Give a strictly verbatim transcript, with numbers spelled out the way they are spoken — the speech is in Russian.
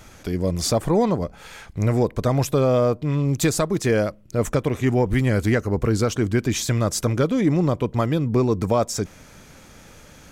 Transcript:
Ивана Сафронова, вот, потому что м, те события, в которых его обвиняют, якобы произошли в две тысячи семнадцатом году, ему на тот момент было двадцать